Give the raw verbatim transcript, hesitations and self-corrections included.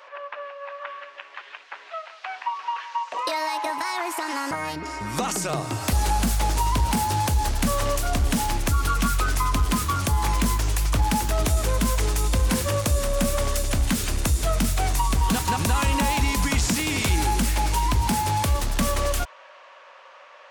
Wasser. nine eighty B C.